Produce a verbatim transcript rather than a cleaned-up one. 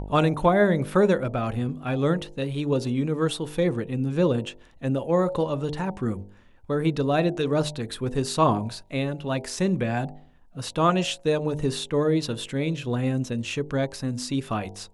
On inquiring further about him, I learnt that he was a universal favorite in the village and the oracle of the taproom, where he delighted the rustics with his songs, and, like Sinbad, astonished them with his stories of strange lands and shipwrecks and sea fights.